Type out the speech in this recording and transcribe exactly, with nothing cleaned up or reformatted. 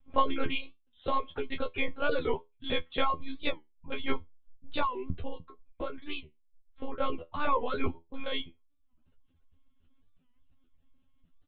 మంగళి సాంస్కృతిక కేంద్రాలలో లెప్చా మ్యూజియం మరియు జామ్ థోక్ పన్రి ఫుడంగ్ ఆనవాళ్లు ఉన్నాయి.